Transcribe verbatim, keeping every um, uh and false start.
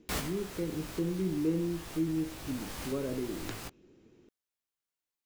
You can instantly learn three new skills. What are they?